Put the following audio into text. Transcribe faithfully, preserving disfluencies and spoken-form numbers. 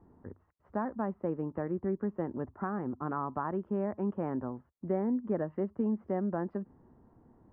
Start by saving thirty-three percent with Prime on all body care and candles. Then get a fifteen stem bunch of